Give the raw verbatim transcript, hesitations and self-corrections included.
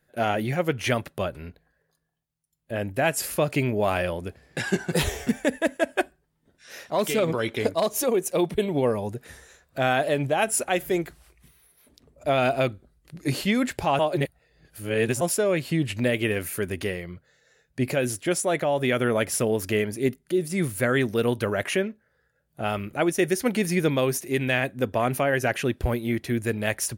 uh, you have a jump button, and that's fucking wild. Also, game breaking. Also, it's open world, uh, and that's I think uh, a, a huge positive. It is also a huge negative for the game because just like all the other like Souls games, it gives you very little direction. Um, I would say this one gives you the most in that the bonfires actually point you to the next